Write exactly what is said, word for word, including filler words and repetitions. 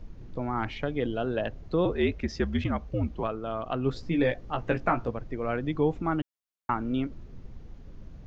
Masha che l'ha letto e che si avvicina appunto al, allo stile altrettanto particolare di Kaufman, anni